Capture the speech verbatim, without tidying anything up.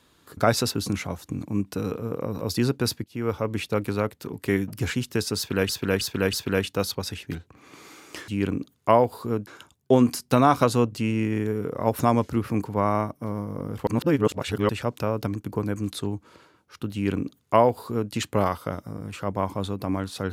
Geisteswissenschaften. Und äh, aus dieser Perspektive habe ich da gesagt, okay, Geschichte ist das vielleicht, vielleicht, vielleicht, vielleicht das, was ich will. Die auch. Äh, und danach, also die Aufnahmeprüfung war, äh, ich habe da damit begonnen eben zu studieren. Auch äh, die Sprache. Ich habe auch also damals als